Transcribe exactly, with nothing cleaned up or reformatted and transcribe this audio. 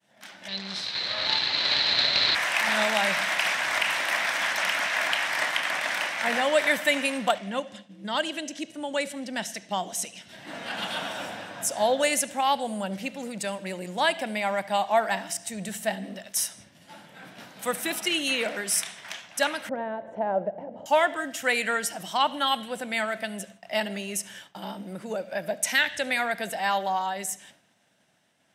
And, you know, I, I know what you're thinking, but nope, not even to keep them away from domestic policy. It's always a problem when people who don't really like America are asked to defend it. For fifty years, Democrats have, have harbored traitors, have hobnobbed with Americans' enemies, um, who have, have attacked America's allies.